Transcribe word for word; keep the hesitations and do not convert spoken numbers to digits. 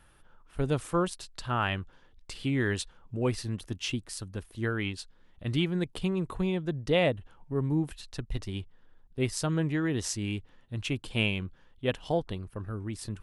For the first time, tears moistened the cheeks of the Furies, and even the king and queen of the dead were moved to pity. They summoned Eurydice, and she came, yet halting from her recent